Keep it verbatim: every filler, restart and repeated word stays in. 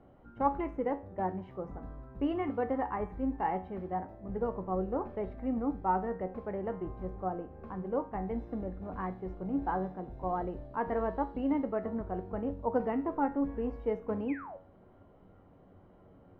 Chocolate syrup garnish కోసం. Peanut butter ice cream తయారు చేసే విధానం. ముందుగా ఒక బౌల్లో ఫ్రెష్ క్రీమ్ ను బాగా గట్టిపడేలా బీట్ చేసుకోవాలి. అందులో కండెన్స్డ్ మిల్క్ ను యాడ్ చేసుకుని బాగా కలుపుకోవాలి. ఆ తర్వాత పీనట్ బటర్ ను కలుపుకొని ఒక గంట పాటు ఫ్రీజ్ చేసుకొని